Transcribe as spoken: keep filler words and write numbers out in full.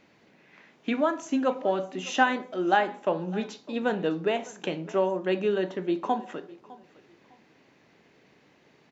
He wants Singapore to shine a light from which even the West can draw regulatory comfort.